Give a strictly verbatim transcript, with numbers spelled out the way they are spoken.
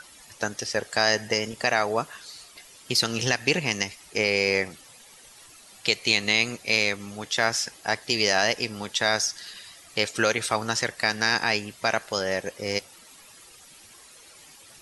bastante cerca de, de Nicaragua, y son Islas Vírgenes, eh, que tienen eh, muchas actividades y muchas eh, flora y fauna cercana ahí para poder eh,